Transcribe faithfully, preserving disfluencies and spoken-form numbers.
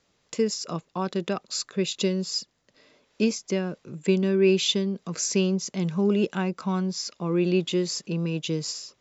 practice of Orthodox Christians is their veneration of saints and holy icons or religious images.